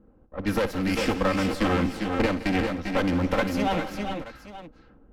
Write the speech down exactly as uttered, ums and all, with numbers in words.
Обязательно еще проанонсируем прямо перед самим интерактивом.